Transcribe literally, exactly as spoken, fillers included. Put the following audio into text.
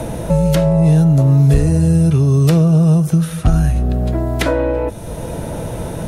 In the middle of the fight,